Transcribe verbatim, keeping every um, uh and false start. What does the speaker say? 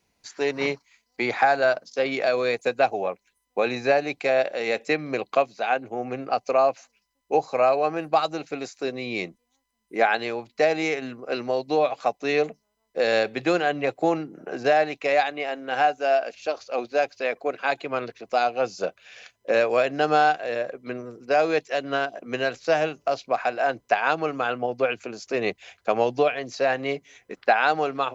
الفلسطيني في حالة سيئة ويتدهور، ولذلك يتم القفز عنه من أطراف أخرى ومن بعض الفلسطينيين يعني، وبالتالي الموضوع خطير بدون أن يكون ذلك يعني أن هذا الشخص أو ذاك سيكون حاكما لقطاع غزة، وإنما من زاوية أن من السهل أصبح الآن التعامل مع الموضوع الفلسطيني كموضوع إنساني، التعامل معه